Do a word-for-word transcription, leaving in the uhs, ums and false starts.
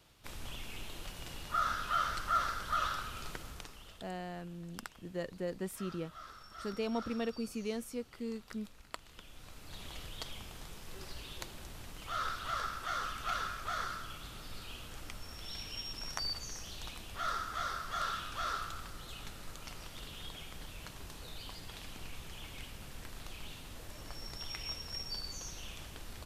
um, da, da, da Síria. Portanto, é uma primeira coincidência que, que